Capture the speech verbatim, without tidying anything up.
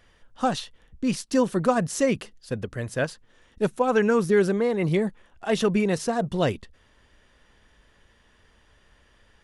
"Hush! Be still, for God's sake!" said the princess. "If father knows there is a man in here, I shall be in a sad plight."